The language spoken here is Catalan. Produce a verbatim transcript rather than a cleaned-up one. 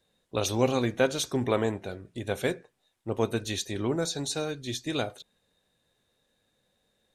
Les dues realitats es complementen i, de fet, no pot existir l'una sense existir l'altra.